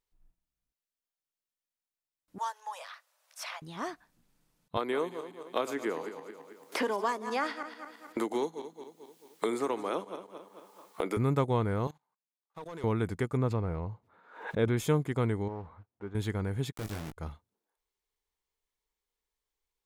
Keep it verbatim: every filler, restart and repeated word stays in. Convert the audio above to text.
원모야, 자냐? 아니요, 아직이요. 들어왔냐? 누구? 은설 엄마요? 아, 늦는다고 하네요. 학원이 원래 늦게 끝나잖아요. 애들 시험 기간이고 늦은 시간에 회식까지 하니까.